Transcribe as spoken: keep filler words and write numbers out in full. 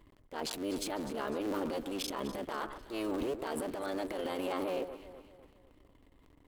काश्मीरच्या ग्रामीण भागातली शांतता केवढी ताजातवाना करणारी आहे.